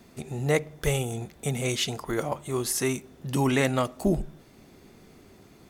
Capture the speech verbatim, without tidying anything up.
Neck pain in Haitian Creole, you'll say douleur nan cou.